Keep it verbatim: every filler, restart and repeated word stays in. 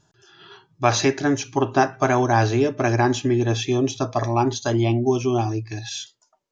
Va ser transportat per Euràsia per grans migracions de parlants de llengües uràliques.